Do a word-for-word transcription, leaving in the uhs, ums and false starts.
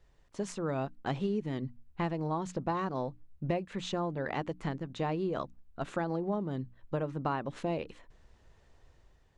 Sisera, a heathen, having lost a battle, begged for shelter at the tent of Jael, a friendly woman, but of the Bible faith.